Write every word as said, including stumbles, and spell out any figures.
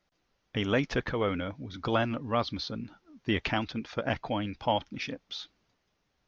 A later co-owner was Glenn Rasmussen, the accountant for Equine Partnerships.